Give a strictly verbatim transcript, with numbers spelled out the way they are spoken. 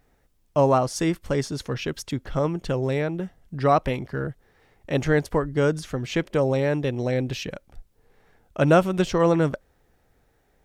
allow safe places for ships to come to land, drop anchor, and transport goods from ship to land and land to ship. Enough of the shoreline of